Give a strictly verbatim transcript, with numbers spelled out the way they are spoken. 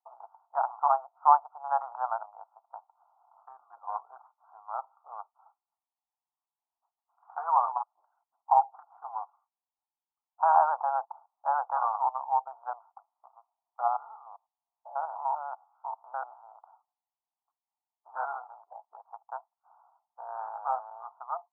Yani şu, an, şu anki filmleri izlemedim gerçekten. Kill Bill var, eski filmler, evet. Şey var, Pulp Fiction var. Ha evet evet, evet evet, ha. onu onu izlemiştim. Beğendiniz mi? Evet, evet, o güzel bir filmdi. Güzel bir filmdi gerçekten. Ee, ben mesela